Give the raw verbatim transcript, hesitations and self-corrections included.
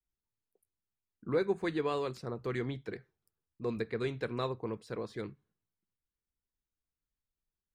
Luego fue llevado al Sanatorio Mitre, donde quedó internado con observación.